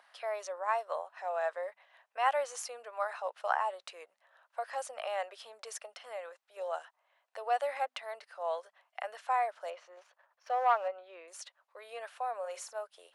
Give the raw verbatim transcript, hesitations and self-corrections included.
Carrie's arrival, however, matters assumed a more hopeful attitude, for Cousin Anne became discontented with Beulah. The weather had turned cold, and the fireplaces, so long unused, were uniformly smoky.